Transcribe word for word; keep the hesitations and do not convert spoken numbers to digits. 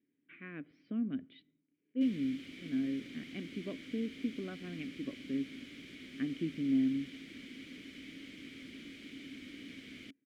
have so much things, you know, uh, empty boxes. People love having empty boxes and keeping them.